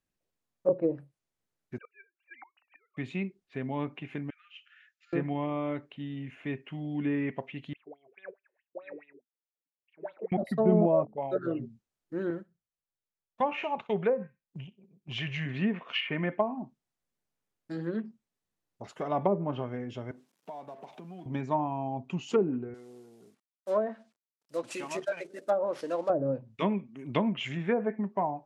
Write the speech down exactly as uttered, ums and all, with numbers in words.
OK. C'est-à-dire, c'est moi qui fais la cuisine, c'est moi qui fais le ménage, c'est Mmh. moi qui fais tous les papiers qu'il faut. C'est moi qui m'occupe de moi, quoi, en Autonome. résumé. Mmh mh. Quand je suis rentré au bled, j j'ai dû vivre chez mes parents. Mmh mh. Parce qu'à la base, moi, j'avais j'avais pas d'appartement ou de maison tout seul, heu, Ouais. Donc quand je tu suis tu es rentré. avec tes parents, c'est normal, ouais. Donc donc je vivais avec mes parents.